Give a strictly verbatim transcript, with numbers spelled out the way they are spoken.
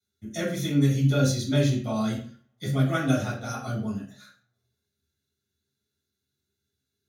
Everything that he does is measured by, if my granddad had that, I want it.